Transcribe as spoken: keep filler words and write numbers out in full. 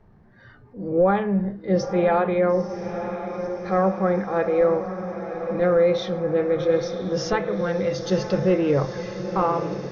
One is the audio, PowerPoint audio, narration with images. The second one is just a video. Um,